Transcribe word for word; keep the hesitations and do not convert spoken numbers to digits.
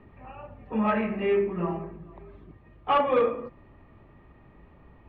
तुम्हारी नेक गुलाम। अब